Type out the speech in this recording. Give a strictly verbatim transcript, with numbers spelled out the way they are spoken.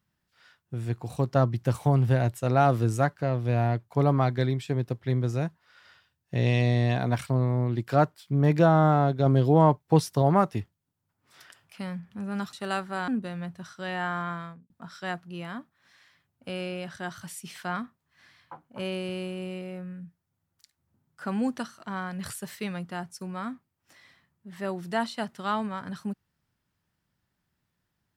וכוחות הביטחון וההצלה וזקה וכל המעגלים שמטפלים בזה. אנחנו לקראת מגה גם אירוע פוסט-טראומטי. כן, אז אנחנו שלב באמת אחרי, ה... אחרי הפגיעה, אחרי החשיפה. כמות הנחשפים הייתה עצומה, והעובדה שהטראומה, אנחנו